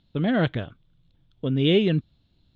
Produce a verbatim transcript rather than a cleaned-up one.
America. When the A and